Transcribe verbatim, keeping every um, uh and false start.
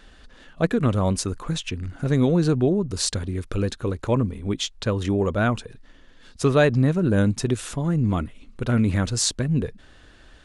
I could not answer the question, having always abhorred the study of political economy, which tells you all about it, so that I had never learned to define money, but only how to spend it.